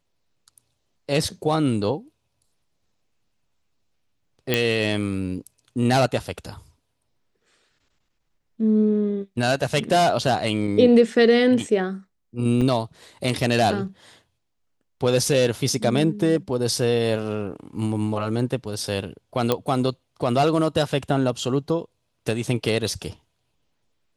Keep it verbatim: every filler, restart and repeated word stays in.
es cuando em, nada te afecta. Mm, Nada te afecta, o sea, en... indiferencia. No, en general. Ah, Puede ser físicamente, mm, puede ser mo- moralmente, puede ser... Cuando, cuando, cuando algo no te afecta en lo absoluto, te dicen que eres qué.